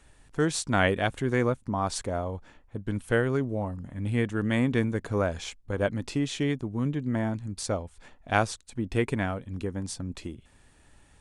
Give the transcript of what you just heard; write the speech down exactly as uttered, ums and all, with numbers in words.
First night after they left Moscow had been fairly warm, and he had remained in the caleche, but at Mytishy the wounded man himself asked to be taken out and given some tea.